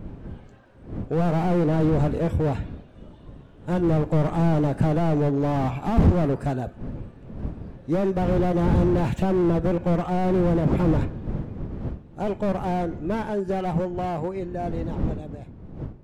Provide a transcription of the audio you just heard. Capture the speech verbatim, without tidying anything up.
ورأينا أيها الإخوة أن القرآن كلام الله أفضل كلام، ينبغي لنا أن نهتم بالقرآن ونفهمه. القرآن ما أنزله الله إلا لنعمل به.